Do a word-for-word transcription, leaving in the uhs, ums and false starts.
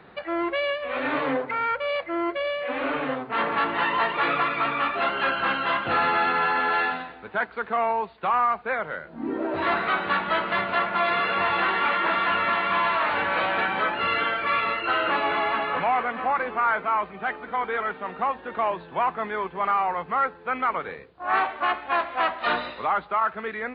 The Texaco Star Theater. More than forty-five thousand Texaco dealers from coast to coast welcome you to an hour of mirth and melody. With our star comedian,